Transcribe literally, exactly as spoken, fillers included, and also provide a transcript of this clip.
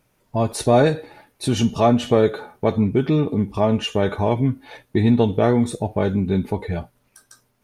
A zwei zwischen Braunschweig-Watenbüttel und Braunschweig Hafen behindern Bergungsarbeiten den Verkehr.